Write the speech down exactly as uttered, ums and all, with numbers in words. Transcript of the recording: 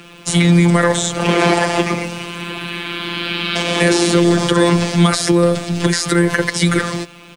Сильный мороз. Эсса Ультрон. Масло быстрое, как тигр.